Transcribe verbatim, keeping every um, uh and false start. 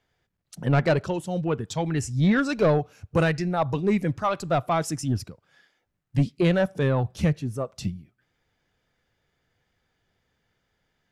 And I got a close homeboy that told me this years ago, but I did not believe him probably about five, six years ago. The N F L catches up to you.